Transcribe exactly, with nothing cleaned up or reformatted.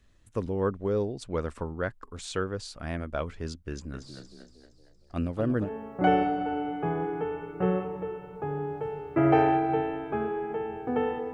If the Lord wills, whether for wreck or service, I am about his business. On November...